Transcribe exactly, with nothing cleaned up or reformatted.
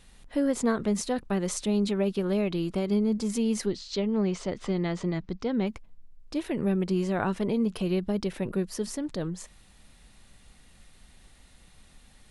Who has not been struck by the strange irregularity that in a disease which generally sets in as an epidemic, different remedies are often indicated by different groups of symptoms?